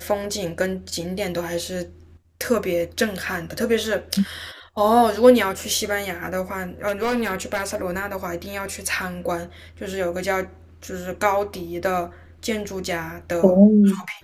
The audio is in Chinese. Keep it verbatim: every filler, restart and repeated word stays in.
风景跟景点都还是特别震撼的，特别是哦，如果你要去西班牙的话，呃，如果你要去巴塞罗那的话，一定要去参观，就是有个叫就是高迪的建筑家的作品，